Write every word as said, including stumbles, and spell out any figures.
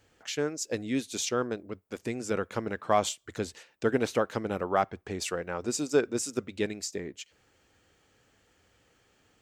actions and use discernment with the things that are coming across, because they're going to start coming at a rapid pace right now. This is the, this is the beginning stage.